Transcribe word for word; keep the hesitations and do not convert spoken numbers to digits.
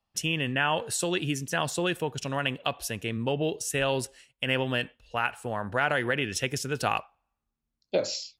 and now solely he's now solely focused on running Upsync, a mobile sales enablement platform. Brad, are you ready to take us to the top? Yes.